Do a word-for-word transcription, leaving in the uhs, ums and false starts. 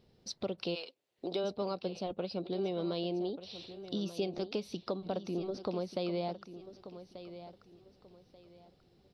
Es porque yo me pongo a pensar, por ejemplo, en mi mamá y en mí, y siento que sí compartimos como esa idea